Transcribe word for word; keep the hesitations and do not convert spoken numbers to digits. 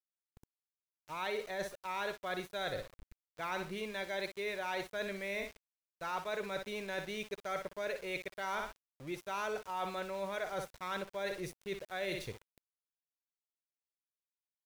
I S R परिसर गांधीनगर के रायसन में साबरमती नदीक तट पर एकटा विशाल आ मनोहर स्थान पर स्थित अछि।